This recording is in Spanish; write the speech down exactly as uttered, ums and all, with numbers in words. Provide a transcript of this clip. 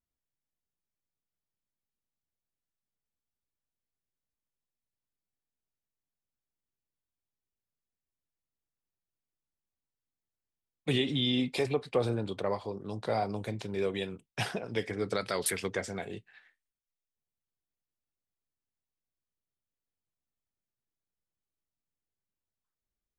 Oye, ¿y qué es lo que tú haces en tu trabajo? Nunca, nunca he entendido bien de qué se trata o qué es lo que hacen ahí.